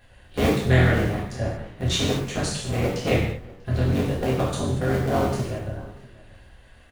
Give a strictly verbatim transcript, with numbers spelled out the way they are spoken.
He looked merrily at her, and she looked trustfully at him, and immediately got on very well together.